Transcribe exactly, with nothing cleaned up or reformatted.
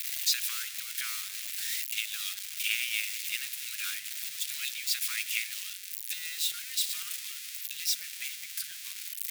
livserfaring, du ikke har. Eller, ja ja, den er god med dig. Husk nu, at livserfaring kan noget. Det sløres bare ud, ligesom en baby gylper.